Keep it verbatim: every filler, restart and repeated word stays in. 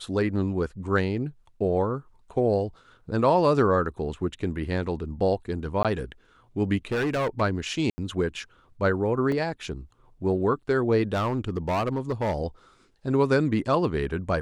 laden with grain, ore, coal, and all other articles which can be handled in bulk and divided, will be carried out by machines which, by rotary action, will work their way down to the bottom of the hull and will then be elevated by